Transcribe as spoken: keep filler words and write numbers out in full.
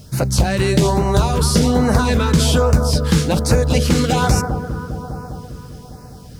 Verteidigung, Außen, Heimatschutz, nach tödlichen Rasten.